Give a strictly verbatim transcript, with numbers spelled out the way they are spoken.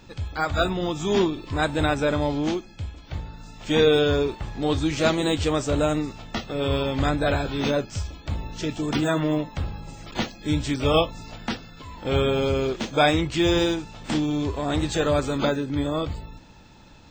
اول موضوع مد نظر ما بود که موضوعش همینه که مثلا من در حقیقت چطوریم و این چیزا و اینکه تو آهنگ چرا ازم بدت میاد